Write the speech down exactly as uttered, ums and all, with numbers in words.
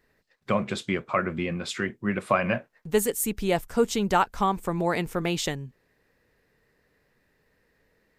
Don't just be a part of the industry, redefine it. Visit c p f coaching dot com for more information.